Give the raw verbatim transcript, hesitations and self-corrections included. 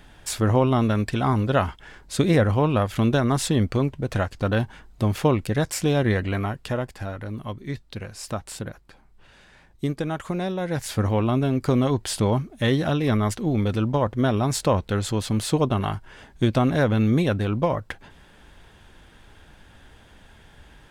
förhållanden till andra, så erhålla från denna synpunkt betraktade de folkrättsliga reglerna karaktären av yttre statsrätt. Internationella rättsförhållanden kunna uppstå ej allenast omedelbart mellan stater såsom sådana, utan även medelbart